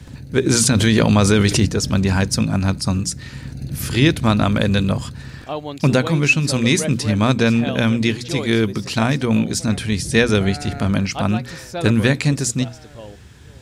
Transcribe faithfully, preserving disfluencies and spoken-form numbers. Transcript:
ist es natürlich auch mal sehr wichtig, dass man die Heizung anhat, sonst friert man am Ende noch. Und da kommen wir schon zum nächsten Thema, denn ähm, die richtige Bekleidung ist natürlich sehr, sehr wichtig beim Entspannen. Denn wer kennt es nicht?